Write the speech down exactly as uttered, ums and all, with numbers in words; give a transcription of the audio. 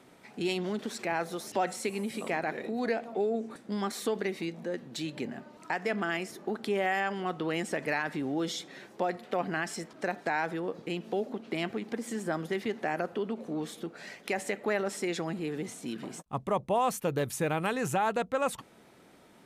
E, em muitos casos, pode significar a cura ou uma sobrevida digna. Ademais, o que é uma doença grave hoje pode tornar-se tratável em pouco tempo e precisamos evitar a todo custo que as sequelas sejam irreversíveis. A proposta deve ser analisada pelas